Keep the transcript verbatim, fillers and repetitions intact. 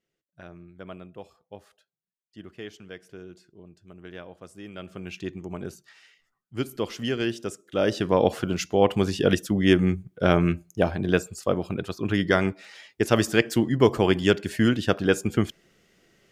ähm, wenn man dann doch oft die Location wechselt und man will ja auch was sehen dann von den Städten, wo man ist, wird es doch schwierig. Das Gleiche war auch für den Sport, muss ich ehrlich zugeben, ähm, ja, in den letzten zwei Wochen etwas untergegangen. Jetzt habe ich es direkt so überkorrigiert gefühlt. Ich habe die letzten fünf